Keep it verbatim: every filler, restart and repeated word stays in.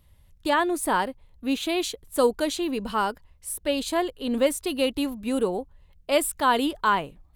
त्यानुसार विशेष चौकशी विभाग स्पेशल इन्व्हेस्टिगेटिव्ह ब्युरो एसकाळीआय.